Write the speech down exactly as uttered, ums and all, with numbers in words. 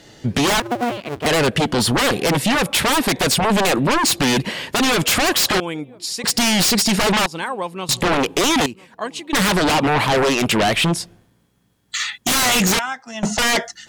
be out of the way and get out of people's way. And if you have traffic that's moving at wind speed, then you have trucks going sixty, sixty-five miles an hour, everyone else going eighty. Aren't you going to have a lot more highway interactions? Yeah, exactly. In fact,